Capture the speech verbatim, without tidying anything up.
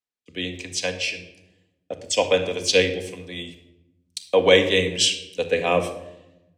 to be in contention at the top end of the table from the away games that they have.